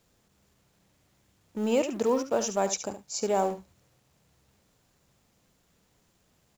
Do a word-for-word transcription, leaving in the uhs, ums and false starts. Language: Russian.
мир дружба жвачка сериал